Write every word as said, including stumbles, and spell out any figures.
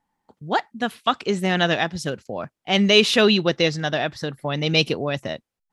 what the fuck is there another episode for? And they show you what there's another episode for, and they make it worth it.